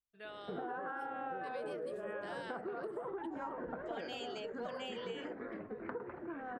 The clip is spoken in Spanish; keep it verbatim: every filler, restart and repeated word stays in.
No, deberías disfrutarlo. Ponele, ponele.